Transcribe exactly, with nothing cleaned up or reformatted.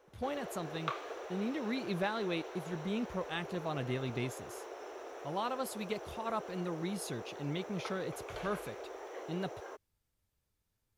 point at something, they need to reevaluate if you're being proactive on a daily basis. A lot of us, we get caught up in the research and making sure it's perfect, in the